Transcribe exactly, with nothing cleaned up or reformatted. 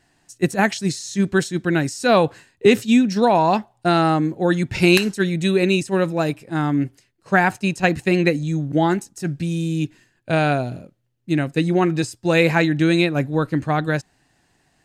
It's actually super, super nice. So if you draw um, or you paint or you do any sort of like um, crafty type thing that you want to be, uh, you know, that you want to display how you're doing it, like work in progress,